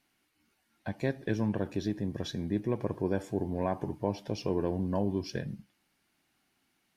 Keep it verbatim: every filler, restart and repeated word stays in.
Aquest és un requisit imprescindible per poder formular propostes sobre un nou docent.